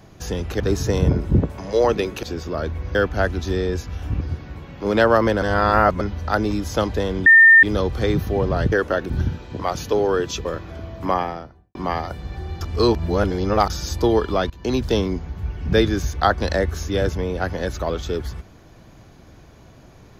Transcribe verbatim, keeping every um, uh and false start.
They send more than just like care packages. Whenever I'm in a job, I need something, you know, paid for, like care package, my storage or my my oh what I mean, not store, like anything. They just I can X yes me I can X scholarships.